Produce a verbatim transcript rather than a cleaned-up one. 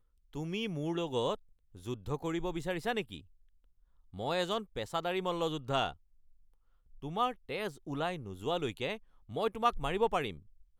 তুমি মোৰ লগত যুদ্ধ কৰিব বিচাৰিছা নেকি? মই এজন পেচাদাৰী মল্লযোদ্ধা! তোমাৰ তেজ ওলাই নোযোৱালৈকে মই তোমাক মাৰিব পাৰিম।